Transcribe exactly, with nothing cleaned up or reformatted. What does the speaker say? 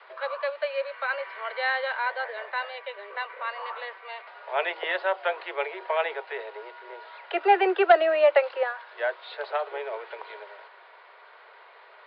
कभी कभी तो ये भी पानी छोड़ जाए, आधा घंटा में एक एक घंटा में पानी निकले इसमें। पानी की ये सब टंकी बन गई, पानी कते है नहीं इतनी। कितने दिन की बनी हुई है टंकियाँ? यार छह सात महीने हो गए टंकी में।